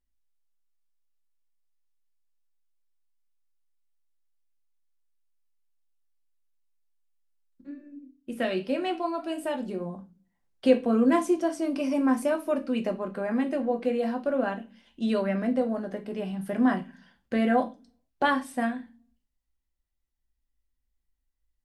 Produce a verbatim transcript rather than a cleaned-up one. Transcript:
Mm, ¿Y sabéis qué me pongo a pensar yo? Que por una situación que es demasiado fortuita, porque obviamente vos querías aprobar y obviamente vos no te querías enfermar, pero pasa